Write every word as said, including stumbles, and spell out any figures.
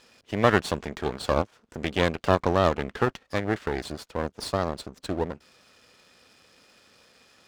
He muttered something to himself, then began to talk aloud in curt, angry phrases thrown at the silence of the two women.